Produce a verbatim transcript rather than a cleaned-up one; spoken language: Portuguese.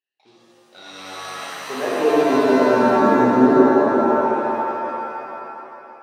Como é que